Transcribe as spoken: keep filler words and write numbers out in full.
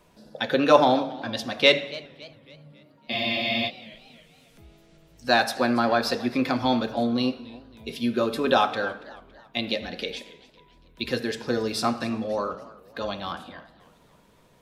I couldn't go home. I missed my kid. And that's when my wife said, you can come home, but only if you go to a doctor and get medication, because there's clearly something more going on here.